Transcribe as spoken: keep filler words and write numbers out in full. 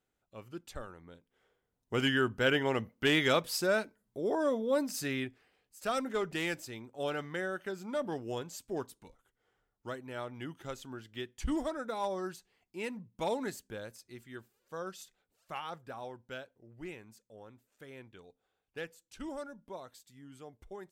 of the tournament. Whether you're betting on a big upset or a one seed, it's time to go dancing on America's number one sportsbook. Right now, new customers get two hundred dollars in bonus bets if your first five dollar bet wins on FanDuel. That's two hundred bucks to use on